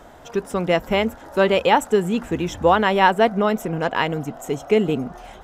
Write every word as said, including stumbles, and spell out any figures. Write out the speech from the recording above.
Stützung der Fans soll der erste Sieg für die Sporner ja seit neunzehnhunderteinundsiebzig gelingen.